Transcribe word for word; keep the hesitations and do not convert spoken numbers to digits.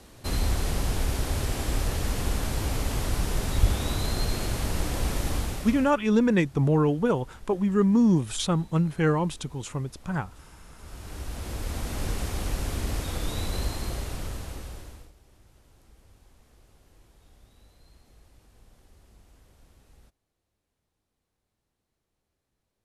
We do not eliminate the moral will, but we remove some unfair obstacles from its path.